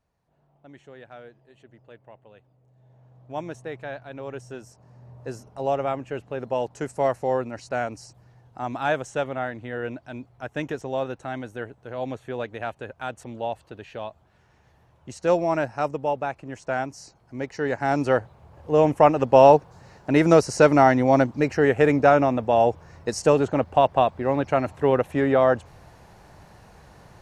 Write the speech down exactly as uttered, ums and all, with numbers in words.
Let me show you how it, it should be played properly. One mistake I, I notice is, is a lot of amateurs play the ball too far forward in their stance. Um, I have a seven iron here, and, and I think it's a lot of the time is they almost feel like they have to add some loft to the shot. You still want to have the ball back in your stance and make sure your hands are a little in front of the ball. And even though it's a seven iron, you want to make sure you're hitting down on the ball. It's still just going to pop up. You're only trying to throw it a few yards.